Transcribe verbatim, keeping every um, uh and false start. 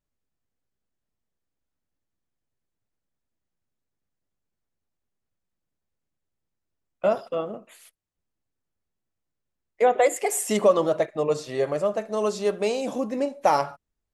Aham. Eu até esqueci qual é o nome da tecnologia, mas é uma tecnologia bem rudimentar.